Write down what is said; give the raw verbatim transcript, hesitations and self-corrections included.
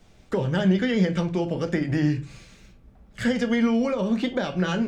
ก่อนหน้านี้ก็ยังเห็นทำตัวปกติดีใครจะไปรู้หรอเขาคิดแบบนั้น